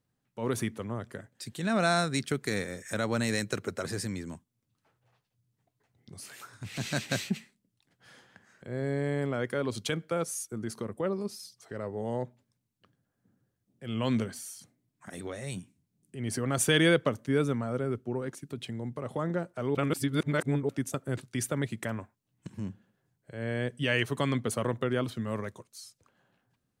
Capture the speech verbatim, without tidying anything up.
Pobrecito, ¿no? Acá. Sí, ¿quién habrá dicho que era buena idea interpretarse a sí mismo? No sé. En la década de los ochentas, el disco de Recuerdos se grabó en Londres. Ay, güey. Inició una serie de partidas de madre de puro éxito chingón para Juanga. Algo de un artista, artista mexicano. Uh-huh. eh, y ahí fue cuando empezó a romper ya los primeros récords.